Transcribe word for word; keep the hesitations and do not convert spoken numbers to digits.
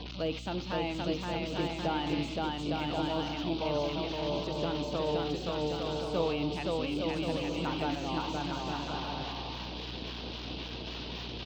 Like sometimes, like sometimes it's done, it's done, and almost people just done so, so, so intense, so intense, it's not done, it's not done, it's not done.